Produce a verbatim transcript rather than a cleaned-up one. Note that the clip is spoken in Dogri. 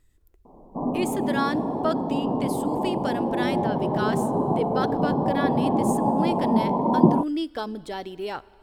इस दुरान भगती ते सूफी परंपराएं दा विकास ते बक्ख बक्ख घरानें ते समूहें कन्नै अंदरूनी कम्म जारी रेहा।